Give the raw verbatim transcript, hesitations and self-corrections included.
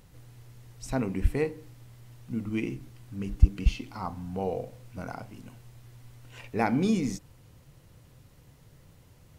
Ça nous de fait, nous devons mettre péché à mort dans la vie. Non? La mise